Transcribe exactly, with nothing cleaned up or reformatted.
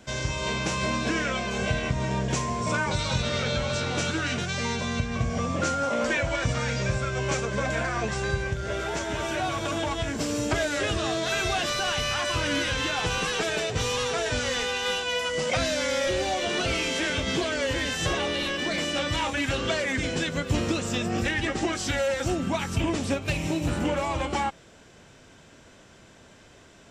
Who rocks grooves and make moves with all of my